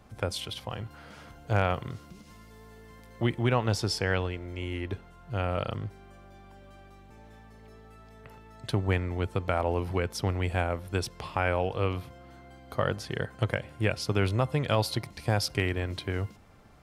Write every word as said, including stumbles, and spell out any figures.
that's just fine. Um, we, we don't necessarily need um, to win with the Battle of Wits when we have this pile of cards here. Okay, yeah, so there's nothing else to cascade into.